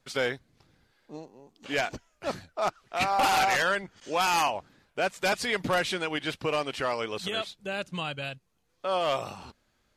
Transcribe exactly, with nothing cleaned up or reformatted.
Thursday. Yeah. God, Aaron. Wow. That's that's the impression that we just put on the Charlie listeners. Yep, that's my bad. Oh.